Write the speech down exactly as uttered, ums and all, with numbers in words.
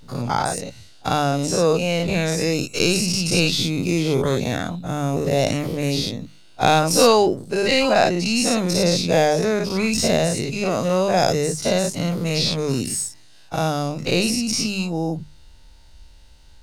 composite. Um, so again, parents, it easy takes you get your work down um, with that information. Um, so the thing about the December test, you guys, there are three tests. If you don't know about this, test information release. Um, A C T will